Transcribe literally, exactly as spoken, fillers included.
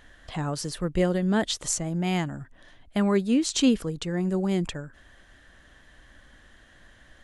Houses were built in much the same manner, and were used chiefly during the winter.